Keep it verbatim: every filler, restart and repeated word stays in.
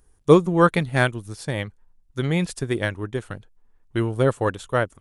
Though the work in hand was the same, the means to the end were different. We will therefore describe them.